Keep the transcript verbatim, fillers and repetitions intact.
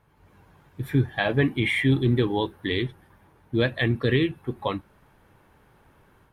If you have an issue in the workplace, you are encouraged to contact